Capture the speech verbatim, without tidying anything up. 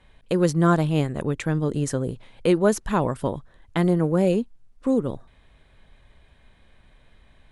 It was not a hand that would tremble easily. It was powerful, and in a way, brutal.